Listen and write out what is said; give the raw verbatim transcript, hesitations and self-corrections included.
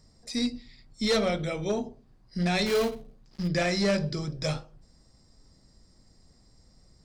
ti y'abagabo nayo ndayadoda